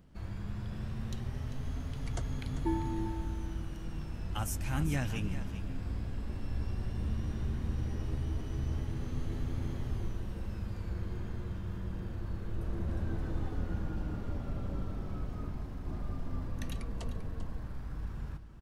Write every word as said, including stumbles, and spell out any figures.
Askania Ring.